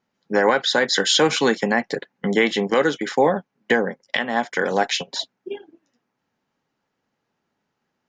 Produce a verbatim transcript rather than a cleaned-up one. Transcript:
Their websites are socially connected, engaging voters before, during, and after elections.